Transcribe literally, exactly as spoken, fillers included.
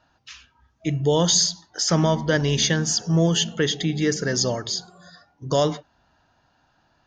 It boasts some of the nation's most prestigious resorts, golf